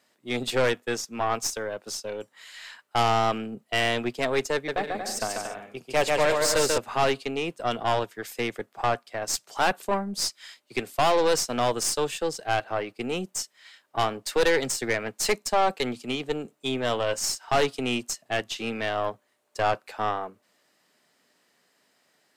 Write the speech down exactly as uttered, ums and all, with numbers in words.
you enjoyed this monster episode. Um, and we can't wait to have you back next time. You can catch more episodes of All You Can Eat on all of your favorite podcast platforms. You can follow us on all the socials at All You Can Eat, on Twitter, Instagram, and TikTok. And you can even email us, allyoucaneat at gmail dot com.